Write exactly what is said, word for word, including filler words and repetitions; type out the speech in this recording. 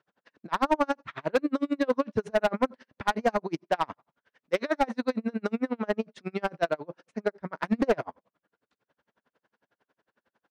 나와 다른 능력을 저 사람은 발휘하고 있다. 내가 가지고 있는 능력만이 중요하다라고 생각하면 안 돼요.